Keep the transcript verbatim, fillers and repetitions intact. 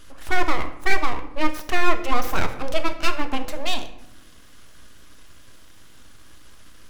Father, Father, you have starved yourself and given everything to me.